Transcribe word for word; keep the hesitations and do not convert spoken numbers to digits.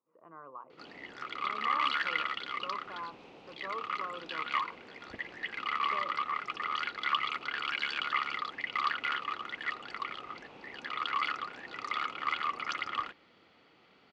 in our life. I know I'm told us to go fast, to go slow, to go fast. But